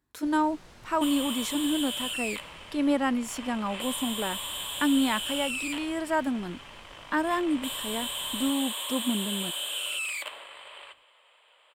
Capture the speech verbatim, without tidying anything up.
सावथुनाव फावनि अडिशन होनो थाखाय केमेरानि सिगाङाव गसंब्ला आंनि आखाइया गिलिर जादोंमोन आरो आंनि बिखाया दुब दुब मोनदोंमोन।